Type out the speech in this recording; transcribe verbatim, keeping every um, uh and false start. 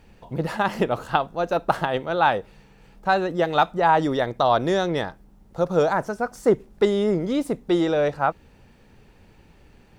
ไม่ได้หรอกครับว่าจะตายเมื่อไหร่ถ้ายังรับยาอยู่อย่างต่อเนื่องเนี่ยเผลอๆอาจจะสักสิบปีถึงยี่สิบปีเลยครับ